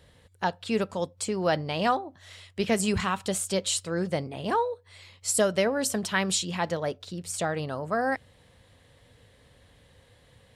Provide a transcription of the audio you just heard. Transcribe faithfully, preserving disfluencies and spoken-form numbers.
a cuticle to a nail because you have to stitch through the nail. So there were some times she had to like keep starting over.